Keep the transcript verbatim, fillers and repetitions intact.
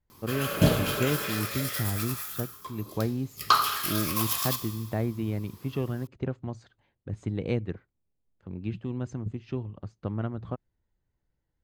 طريقة كشاف وتمشي عليه بشكل كويس و وتحدد أنت عايز إيه، يعني في شغلانات كتيرة في مصر بس اللي قادر، فما تجيش تقول مثلًا ما فيش شغل، أصل طب ما أنا متخرج